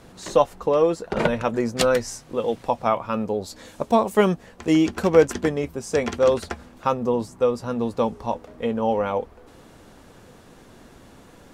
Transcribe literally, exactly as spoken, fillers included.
soft close, and they have these nice little pop-out handles. Apart from the cupboards beneath the sink, those handles, those handles don't pop in or out.